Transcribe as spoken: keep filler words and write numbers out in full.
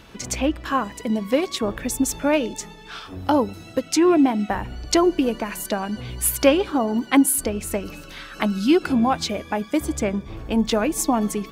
to take part in the virtual Christmas parade. Oh, but do remember, don't be a Gaston, stay home and stay safe. And you can watch it by visiting enjoy swansea